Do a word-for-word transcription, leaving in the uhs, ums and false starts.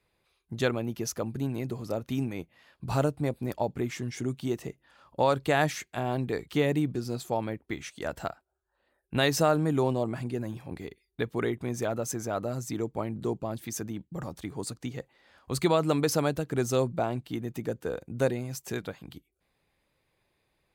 جرمنی کی اس کمپنی نے دو ہزار تین میں بھارت میں اپنے آپریشن شروع کیے تھے اور cash and carry business format پیش کیا تھا۔ نئے سال میں لون اور مہنگے نہیں ہوں گے۔ ریپو ریٹ میں زیادہ سے زیادہ زیرو پوائنٹ دو پانچ فیصدی بڑھوتری ہو سکتی ہے۔ اس کے بعد لمبے سمے تک ریزرو بینک کی نیتیگت دریں استھر رہیں گی۔